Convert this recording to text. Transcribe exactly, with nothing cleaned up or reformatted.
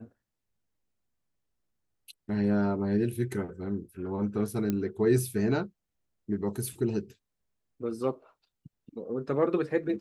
ما هي ما هي دي الفكره، فاهم؟ اللي هو انت مثلا اللي كويس في هنا بيبقى كويس في كل حته. بالظبط. وانت برضو بتحب